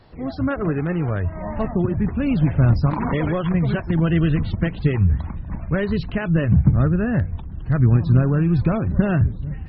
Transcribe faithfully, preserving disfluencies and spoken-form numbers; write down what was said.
What's the matter with him anyway? I thought he'd be pleased we found something. It wasn't exactly what he was expecting. Where's his cab then? Over there. Cabby wanted to know where he was going. Huh.